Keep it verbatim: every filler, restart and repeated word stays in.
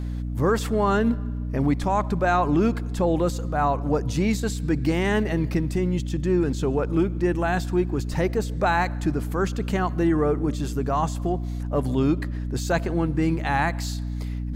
Verse one, and we talked about, Luke told us about what Jesus began and continues to do. And so what Luke did last week was take us back to the first account that he wrote, which is the Gospel of Luke, the second one being Acts.